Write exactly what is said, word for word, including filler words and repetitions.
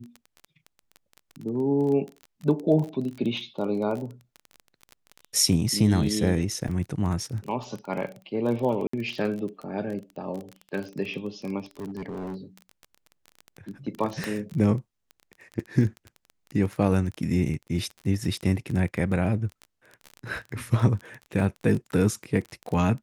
do, do corpo de Cristo, tá ligado? Sim, sim, não, isso é, E, isso é muito massa. nossa, cara, que ele evolui o estado do cara e tal, trans- deixa você mais poderoso. E tipo assim, Não, e eu falando que de, de, de existente que não é quebrado, eu falo, tem até o Tusk Act quatro,